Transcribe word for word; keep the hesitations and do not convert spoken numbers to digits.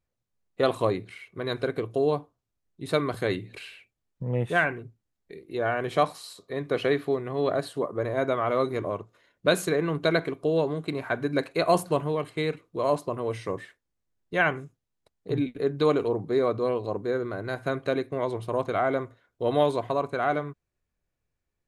هي الخير. من يمتلك القوة يسمى خير. ماشي. يعني يعني شخص انت شايفه ان هو اسوأ بني ادم على وجه الارض، بس لانه امتلك القوة ممكن يحدد لك ايه اصلا هو الخير وايه اصلا هو الشر. يعني ال- الدول الأوروبية والدول الغربية بما أنها تمتلك معظم ثروات العالم ومعظم حضارة العالم،